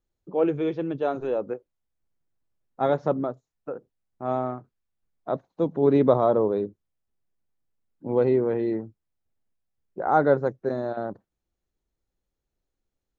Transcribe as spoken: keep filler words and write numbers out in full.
Qualification में chance हो जाते अगर सब में। हाँ। अब तो पूरी बहार हो गई। वही वही। क्या कर सकते हैं यार।